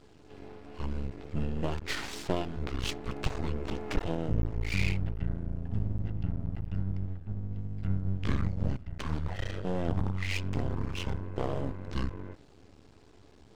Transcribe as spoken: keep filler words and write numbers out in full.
and much fungus between the toes. They would tell horror stories about them.